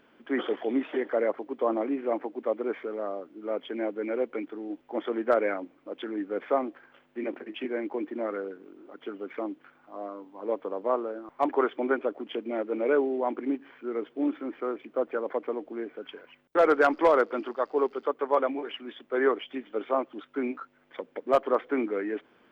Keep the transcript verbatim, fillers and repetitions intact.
Instituită o comisie care a făcut o analiză, am făcut adrese la, la C N A D N R pentru consolidarea acelui versant. Din fericire, în continuare, acel versant a, a luat-o la vale. Am corespondența cu C N A D N R-ul, am primit răspuns, însă situația la fața locului este aceeași. Care de amploare, pentru că acolo, pe toată Valea Mureșului Superior, știți, versantul stâng, sau latura stângă, este